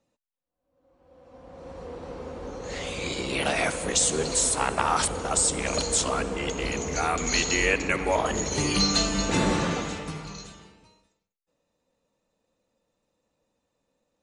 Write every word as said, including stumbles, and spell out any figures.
Salah nasir saninin ngamidin moni.